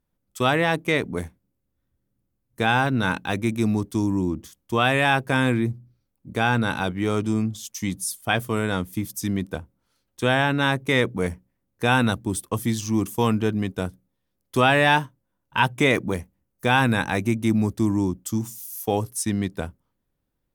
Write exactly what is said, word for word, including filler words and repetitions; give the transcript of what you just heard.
tụgharịa aka ekpe gaa na Agege Motor Road, tụgharịa aka nri gaa na Abiodun Street five hundred fifty meters, tụgharịa n'aka ekpe gaa na Post Office Road four hundred meters, tụgharịa aka ekpe gaa na Agege Motor Road two hundred forty meters.